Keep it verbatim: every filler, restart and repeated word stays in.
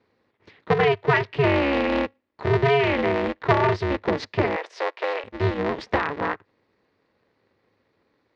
come qualche crudele cosmico scherzo che Dio stava